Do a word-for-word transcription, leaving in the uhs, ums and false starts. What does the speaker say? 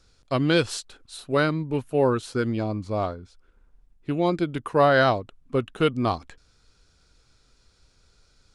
A mist swam before Semyon's eyes. He wanted to cry out, but could not.